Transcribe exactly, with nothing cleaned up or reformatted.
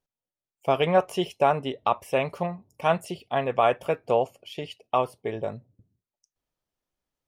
Verringert sich dann die Absenkung, kann sich eine weitere Torfschicht ausbilden.